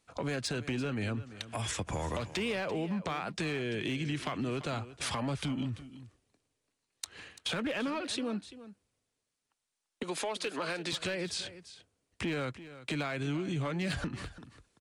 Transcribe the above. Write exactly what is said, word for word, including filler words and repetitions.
og vil have taget billeder med ham. Åh, oh, for pokker. Og det er åbenbart øh, ikke ligefrem noget, der fremmer dyden. Så han bliver anholdt, Simon. Jeg kunne forestille mig, at han diskret bliver gelejtet ud i håndjern.